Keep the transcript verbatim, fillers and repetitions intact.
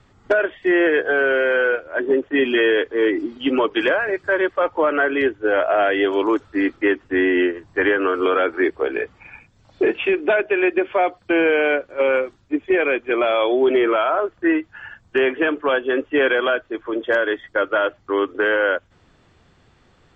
Și uh, agențiile uh, imobiliare care fac o analiză a evoluției pieței terenurilor agricole. Deci datele de fapt uh, diferă de la unii la alții. De exemplu, Agenția Relații Funciare și Cadastru dă